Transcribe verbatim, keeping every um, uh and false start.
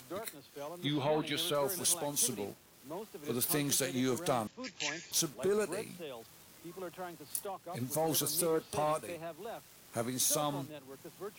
You hold yourself responsible for the things that you have done. Responsibility involves a third party having some